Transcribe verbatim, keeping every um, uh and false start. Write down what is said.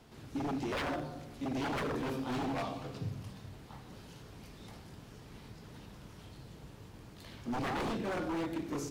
in der, in dem der Begriff eingebracht wird. Und in der Pädagogik gibt es